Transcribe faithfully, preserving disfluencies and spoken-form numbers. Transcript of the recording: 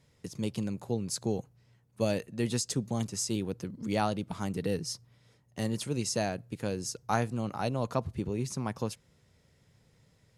it's making them cool in school. But they're just too blind to see what the reality behind it is. And it's really sad because I've known, I know a couple people, even some of my close